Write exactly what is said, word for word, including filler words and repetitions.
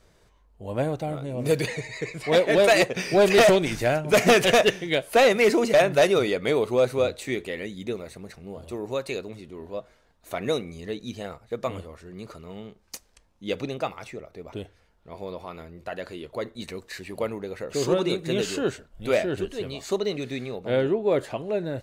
我没有，当然没有。对对，我也我也我也没收你钱。对对，这个咱也没收钱，咱就也没有说说去给人一定的什么承诺，就是说这个东西就是说，反正你这一天啊，这半个小时，你可能也不一定干嘛去了，对吧？对。然后的话呢，大家可以关一直持续关注这个事儿，说不定真的就试试，对，就对你说不定就对你有帮助。呃，如果成了呢，